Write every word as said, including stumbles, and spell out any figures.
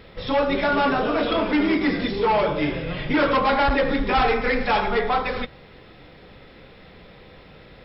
Soldi che hanno mandato, dove sono finiti questi soldi? Io sto pagando Equitalia in trenta anni, ma hai fatto Equitalia.